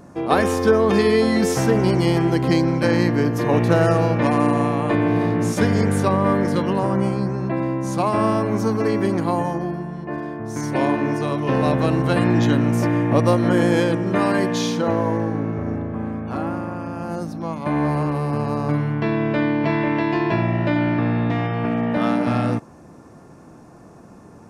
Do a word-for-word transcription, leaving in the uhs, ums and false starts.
I still hear you singing in the King David's Hotel bar, singing songs of longing, songs of leaving home, songs of love and vengeance of the midnight show.